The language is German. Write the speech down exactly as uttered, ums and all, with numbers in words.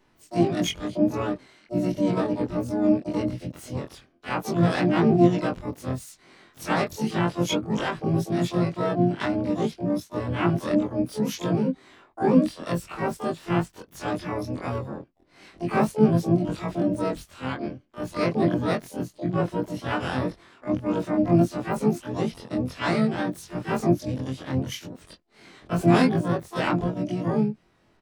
dem entsprechen soll, die sich die jeweilige Person identifiziert. Dazu gehört ein langwieriger Prozess. Zwei psychiatrische Gutachten müssen erstellt werden, ein Gericht muss der Namensänderung zustimmen und es kostet fast zweitausend Euro. Die Kosten müssen die Betroffenen selbst tragen. Das geltende Gesetz ist über vierzig Jahre alt und wurde vom Bundesverfassungsgericht in Teilen als verfassungswidrig eingestuft. Das neue Gesetz der Ampelregierung